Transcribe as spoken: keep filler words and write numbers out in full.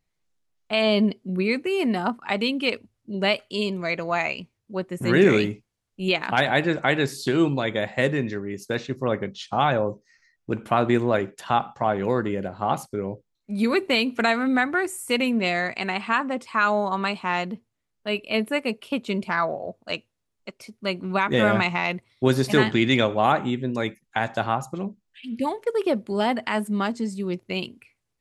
And weirdly enough, I didn't get let in right away with this injury. Really? Yeah. I, I just I'd assume like a head injury, especially for like a child, would probably be like top priority at a hospital. You would think, but I remember sitting there and I had the towel on my head. Like it's like a kitchen towel, like it, like wrapped yeah. around my head. Was it still I, bleeding a lot, even like at the hospital? I don't feel like it bled as much as you would think.